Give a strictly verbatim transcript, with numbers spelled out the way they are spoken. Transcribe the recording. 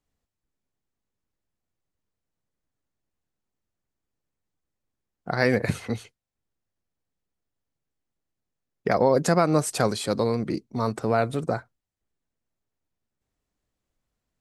Aynen. Ya o acaba nasıl çalışıyordu? Onun bir mantığı vardır da.